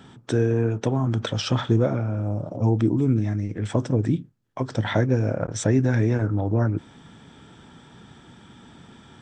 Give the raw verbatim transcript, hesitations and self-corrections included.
بت- طبعا بترشح لي بقى، او بيقولوا ان يعني الفترة دي اكتر حاجة سعيدة هي موضوع